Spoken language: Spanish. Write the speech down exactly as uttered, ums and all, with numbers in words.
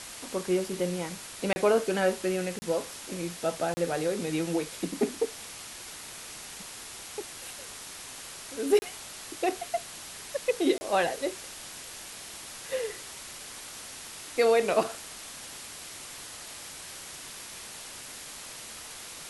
porque ellos sí tenían. Y me acuerdo que una vez pedí un Xbox y mi papá le valió y me dio un Wii. Sí. Y yo, órale. Qué bueno.